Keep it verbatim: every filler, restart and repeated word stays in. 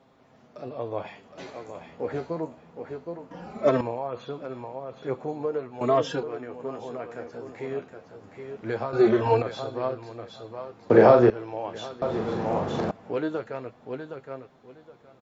الأضاحي. وفي قرب وفي قرب المواسم المواسم يكون من المناسب أن يكون هناك تذكير لهذه المناسبات ولهذه المواسم. ولذا كانت ولذا كانت ولذا كانت